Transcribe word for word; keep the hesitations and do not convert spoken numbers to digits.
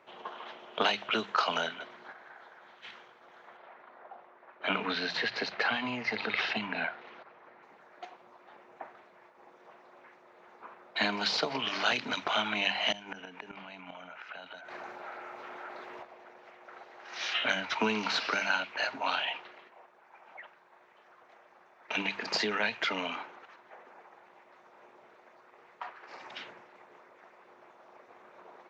light blue colored. And it was just as tiny as your little finger. And it was so light in the palm of your hand that it didn't weigh more than a feather. And its wings spread out that wide. And you could see right through them.